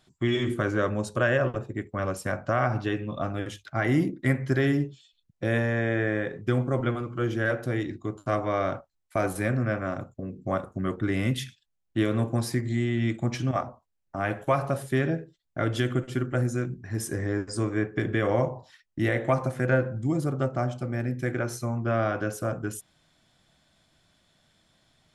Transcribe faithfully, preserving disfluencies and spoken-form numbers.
Fui fazer almoço para ela, fiquei com ela assim à tarde, aí no- à noite, aí entrei, é, deu um problema no projeto aí que eu estava fazendo, né, na, com, com, a- com o meu cliente, e eu não consegui continuar. Aí quarta-feira é o dia que eu tiro para resolver P B O, e aí quarta-feira, duas horas da tarde, também era a integração da, dessa, dessa